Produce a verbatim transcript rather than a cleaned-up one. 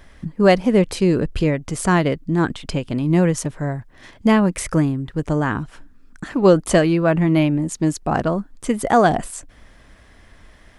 who had hitherto appeared decided not to take any notice of her, now exclaimed with a laugh, "I will tell you what her name is, Miss Bottle. 'Tis L S